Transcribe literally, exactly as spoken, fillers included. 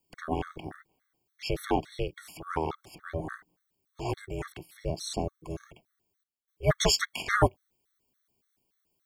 Twitter. She said he'd threatened her. That made me feel so good. You're just cute.